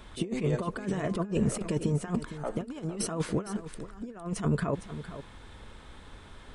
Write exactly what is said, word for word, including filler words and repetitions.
主權國家就係一種形式嘅戰爭，有啲人要受苦啦。伊朗尋求尋求